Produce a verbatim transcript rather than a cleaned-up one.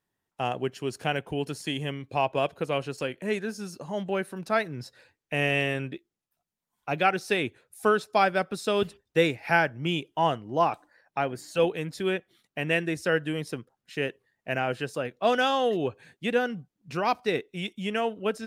uh, which was kind of cool to see him pop up because I was just like, hey, this is homeboy from Titans. And I got to say, first five episodes, they had me on lock. I was so into it. And then they started doing some shit. And I was just like, oh, no, you done dropped it. You, you know, what's